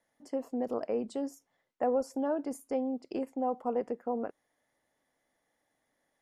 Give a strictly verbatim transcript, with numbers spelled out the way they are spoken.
In the relative Middle Ages, there was no distinct ethno-political